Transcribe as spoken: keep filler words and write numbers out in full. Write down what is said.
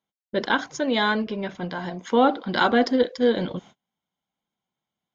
Mit achtzehn Jahren ging er von daheim fort und arbeitete in unterschiedlichen Betrieben.